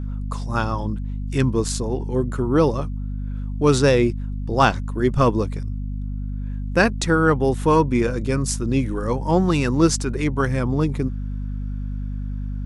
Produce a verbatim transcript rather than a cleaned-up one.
clown, imbecile, or gorilla, was a black Republican. That terrible phobia against the Negro only enlisted Abraham Lincoln